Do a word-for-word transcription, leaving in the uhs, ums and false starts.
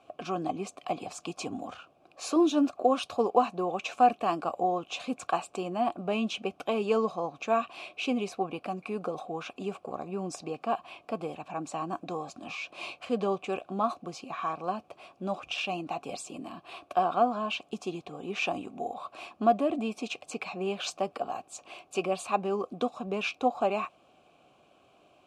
журналист Алевский Тимур. Сунжент коштхол ухдогч фартанга олч хицкастина бенч бетре елхолча шин республикан кюглхош евкоров юнсбека кадыров рамзана дознаш. Хидолчур махбузи харлат нохч шейнда дерсина. Тагалгаш и территории шанюбох. Мадар дитич тикхвех стаговац. Тигар сабил дух берш тохаря